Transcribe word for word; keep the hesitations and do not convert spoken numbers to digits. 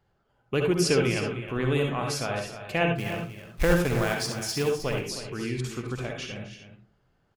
Liquid sodium, beryllium oxide, cadmium, paraffin wax, and steel plates were used for protection.